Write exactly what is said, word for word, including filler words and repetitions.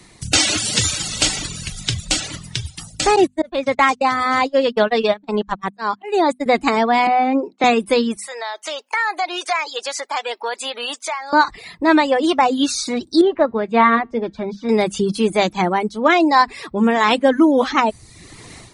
再次陪着大家，悠悠游乐园陪你跑跑到二零二四的台湾，在这一次呢，最大的旅展也就是台北国际旅展了。那么有一百一十一个国家这个城市呢齐聚在台湾之外呢，我们来个陆海